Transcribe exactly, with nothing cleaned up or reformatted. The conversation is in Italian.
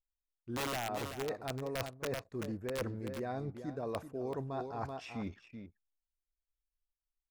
Le larve hanno l'aspetto di vermi bianchi dalla forma a C.